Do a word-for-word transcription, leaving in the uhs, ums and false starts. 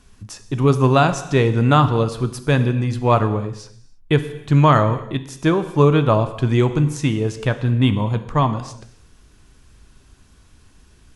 It was the last day the Nautilus would spend in these waterways. If, tomorrow, it still floated off to the open sea as Captain Nemo had promised.